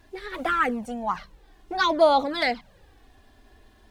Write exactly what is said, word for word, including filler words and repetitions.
หน้าด้านจริงๆว่ะมึงเอาเบอร์เขามาเลย